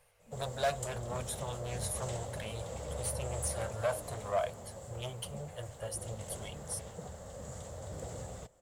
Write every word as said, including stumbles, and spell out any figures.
The blackbird watched all news from the tree, twisting its head left and right, blinking and testing its wings.